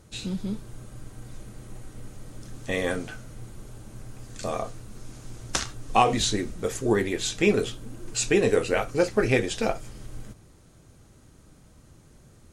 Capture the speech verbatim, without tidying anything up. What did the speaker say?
Mm-hmm. And uh, obviously, before any subpoenas, subpoena goes out, because that's pretty heavy stuff.